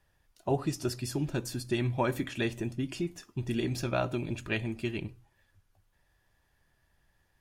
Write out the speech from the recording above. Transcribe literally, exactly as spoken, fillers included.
Auch ist das Gesundheitssystem häufig schlecht entwickelt und die Lebenserwartung entsprechend gering.